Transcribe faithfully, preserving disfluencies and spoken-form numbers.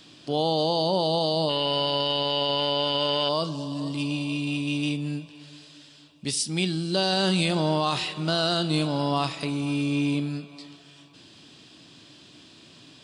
الضالين بسم الله الرحمن الرحيم